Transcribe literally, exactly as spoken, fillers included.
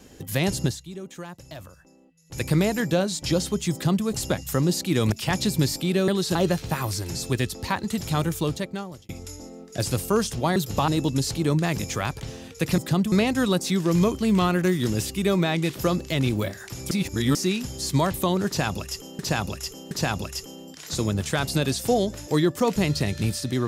advanced mosquito trap ever. The Commander does just what you've come to expect from Mosquito. Catches mosquitoes by the thousands with its patented counterflow technology. As the first wires-enabled mosquito magnet trap, the Come to Commander lets you remotely monitor your mosquito magnet from anywhere through your P C, smartphone, or tablet. Tablet. Tablet. So when the trap's net is full or your propane tank needs to be